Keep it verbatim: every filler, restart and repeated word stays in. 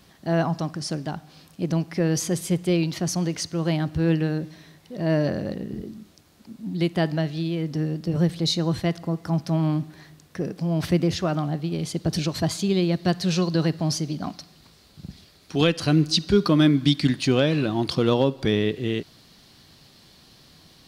euh, en tant que soldat. Et donc euh, ça, c'était une façon d'explorer un peu le, euh, l'état de ma vie et de, de réfléchir au fait que quand on, que, qu'on fait des choix dans la vie, et c'est pas toujours facile et il n'y a pas toujours de réponse évidente. Pour être un petit peu quand même biculturel entre l'Europe et, et